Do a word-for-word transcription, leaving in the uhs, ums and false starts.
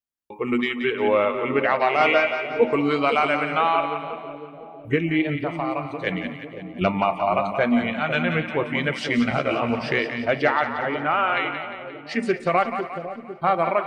وكل ذي وكل بدعة ضلالة وكل ذي ضلالة في النار. قال لي أنت فارقتني، لما فارقتني أنا نمت وفي نفسي من هذا الأمر شيء، هجعت عيناي، شفت ركض هذا الركض